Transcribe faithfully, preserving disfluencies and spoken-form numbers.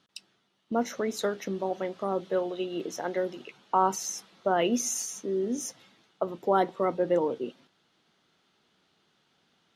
Much research involving probability is under the auspices of applied probability.